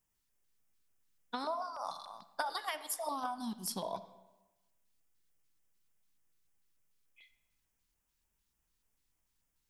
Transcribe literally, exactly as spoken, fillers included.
哦，那那还不错啊，那还不错。